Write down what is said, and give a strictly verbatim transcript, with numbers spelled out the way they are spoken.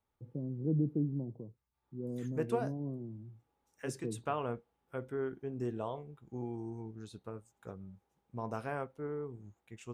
C'est un vrai dépaysement, quoi. Il y a Mais toi, vraiment euh, est-ce que autre tu chose, quoi. parles un, un peu une des langues ou je sais pas, comme mandarin un peu ou quelque chose